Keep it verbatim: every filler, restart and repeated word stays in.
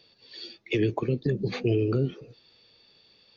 Ibikorwa byo gufunga